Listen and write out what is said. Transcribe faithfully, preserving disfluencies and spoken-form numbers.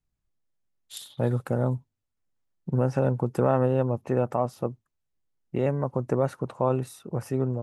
حلو الكلام. مثلا كنت بعمل ايه لما ابتدي اتعصب؟ يا اما كنت بسكت خالص واسيب